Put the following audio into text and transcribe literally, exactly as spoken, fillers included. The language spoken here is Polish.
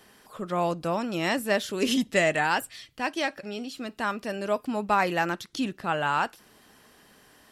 RODO, nie? Zeszły i teraz. Tak jak mieliśmy tam ten rok Mobile'a, znaczy kilka lat,